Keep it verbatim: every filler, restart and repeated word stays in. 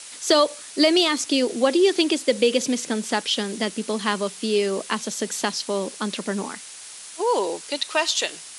So let me ask you, what do you think is the biggest misconception that people have of you as a successful entrepreneur? Oh, good question.